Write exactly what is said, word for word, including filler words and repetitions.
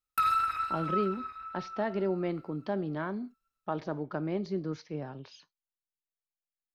El riu està greument contaminant pels abocaments industrials.